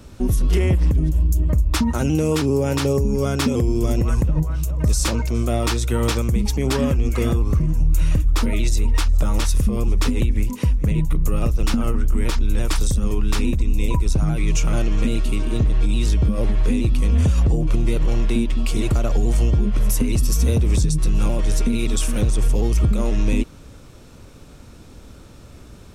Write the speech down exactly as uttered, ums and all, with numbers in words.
I know, I know, I know, I know. There's something about this girl that makes me wanna go crazy. Bouncing for my baby. Make a brother not regret the left us old lady. Niggas, how you trying to make it in the easy bubble bacon? Open that one day to kick out of oven with the taste. Instead of resisting all this haters, friends or foes, we gon' make